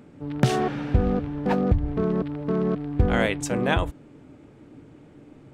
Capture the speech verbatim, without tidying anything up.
Alright, so now